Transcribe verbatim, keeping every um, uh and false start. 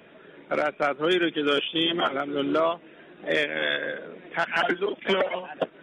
رصدهایی رو که داشتیم الحمدلله تخلف